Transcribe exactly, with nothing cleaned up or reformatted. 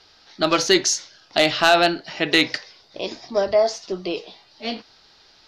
Number six. I have an headache. It matters today. It